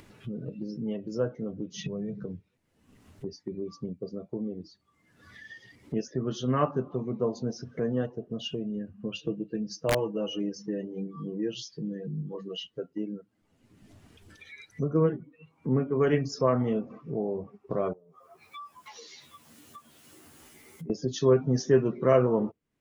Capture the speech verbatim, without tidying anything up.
Не обязательно быть человеком, если вы с ним познакомились. Если вы женаты, то вы должны сохранять отношения во что бы то ни стало, даже если они невежественные, можно жить отдельно. Мы говорим, мы говорим с вами о правилах. Если человек не следует правилам,